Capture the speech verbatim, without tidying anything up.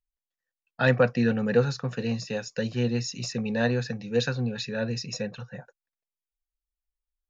Ha impartido numerosas conferencias, talleres y seminarios en diversas universidades y centros de arte.